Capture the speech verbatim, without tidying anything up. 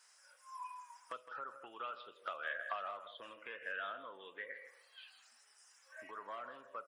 पत्थर पूरा सुता है। और आप सुन के हैरान हो गए, गुरबाणी